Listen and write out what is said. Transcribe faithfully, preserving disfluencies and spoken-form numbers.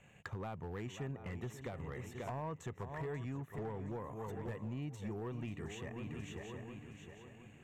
collaboration, and discovery, all to prepare you for a world that needs your leadership.